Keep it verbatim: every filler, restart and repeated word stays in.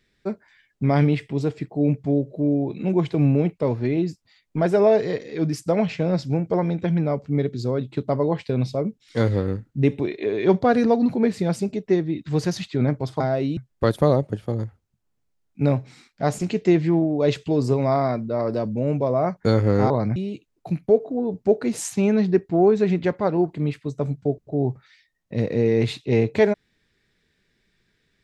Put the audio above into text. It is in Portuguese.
mas minha esposa ficou um pouco, não gostou muito, talvez, mas ela, é, eu disse, dá uma chance, vamos pelo menos terminar o primeiro episódio, que eu tava gostando, sabe? Aham. Depois, eu eu parei logo no comecinho, assim que teve, você assistiu, né? Posso falar aí? Pode falar, pode falar. Não, assim que teve o- a explosão lá da, da bomba lá, ah, Aham. lá, né? E com pouco, poucas cenas depois a gente já parou, porque minha esposa tava um pouco é, é, é, querendo